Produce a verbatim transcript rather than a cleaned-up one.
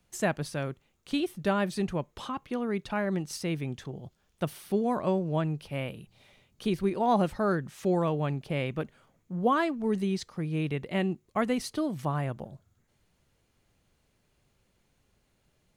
This episode, Keith dives into a popular retirement saving tool, the four oh one k. Keith, we all have heard four oh one k, but why were these created, and are they still viable?